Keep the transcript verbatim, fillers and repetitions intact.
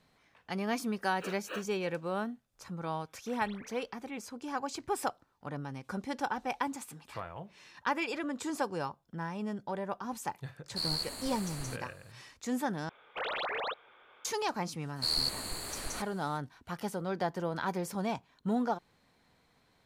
안녕하십니까 지라시 디제이 여러분. 참으로 특이한 저희 아들을 소개하고 싶어서 오랜만에 컴퓨터 앞에 앉았습니다. 좋아요. 아들 이름은 준서고요. 나이는 올해로 아홉 살, 초등학교 이 학년입니다. 네. 준서는 춤에 관심이 많았습니다. 하루는 밖에서 놀다 들어온 아들 손에 뭔가